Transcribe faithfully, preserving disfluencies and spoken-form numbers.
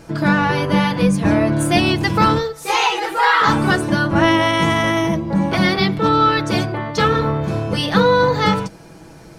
Cry that is heard, save the frogs, save the frogs across the land. An important job we all have to